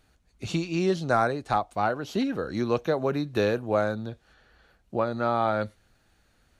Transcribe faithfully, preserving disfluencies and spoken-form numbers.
he he is not a top five receiver. You look at what he did when when uh,